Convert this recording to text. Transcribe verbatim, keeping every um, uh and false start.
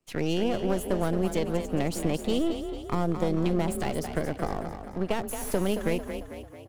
three was the one we did with Nurse Nikki on the new mastitis protocol. We got so many great